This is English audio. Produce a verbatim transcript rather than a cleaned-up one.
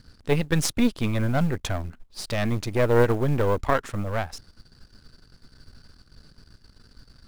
They had been speaking in an undertone, standing together at a window apart from the rest.